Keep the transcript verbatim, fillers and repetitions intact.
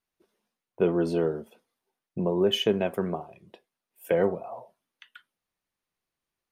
The Reserve: Militia never mind, farewell.